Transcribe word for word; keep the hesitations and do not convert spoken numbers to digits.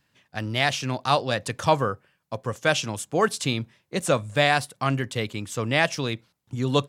A national outlet to cover a professional sports team, it's a vast undertaking. So naturally, you look